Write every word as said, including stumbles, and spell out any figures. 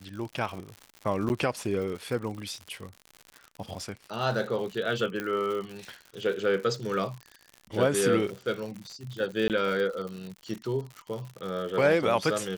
dit low carb. Enfin, low carb, c'est euh, faible en glucides, tu vois, en français. Ah, d'accord, ok. Ah, j'avais le. j'a- J'avais pas ce mot-là. Ouais, J'avais, c'est euh, le. pour faible en glucides, j'avais la euh, keto, je crois. Euh, j'avais Ouais, bah en entendu ça, fait, mais